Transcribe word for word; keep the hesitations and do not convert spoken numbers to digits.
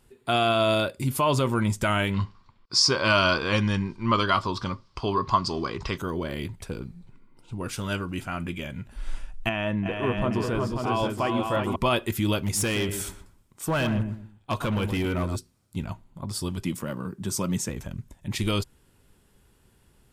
uh, he falls over and he's dying. So, uh, and then Mother Gothel is going to pull Rapunzel away, take her away to where she'll never be found again. And, and Rapunzel says, Rapunzel I'll says, fight you forever, but if you let me save, save Flynn, Flynn, I'll come with you and I'll just, you know, I'll just live with you forever. Just let me save him. And she goes,